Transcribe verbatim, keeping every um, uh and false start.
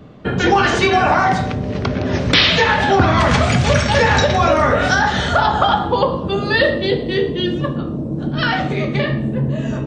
Do you want to see what hurts? That's what hurts! That's what hurts! Oh, please! I can't.